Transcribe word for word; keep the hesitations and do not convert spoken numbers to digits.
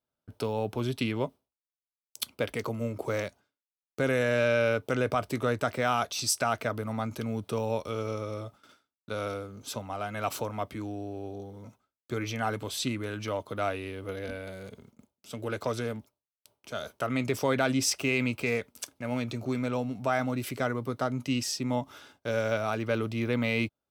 molto positivo, perché comunque per, per le particolarità che ha ci sta che abbiano mantenuto eh, eh, insomma la, nella forma più, più originale possibile il gioco, dai, perché sono quelle cose, cioè, talmente fuori dagli schemi che nel momento in cui me lo vai a modificare proprio tantissimo eh, a livello di remake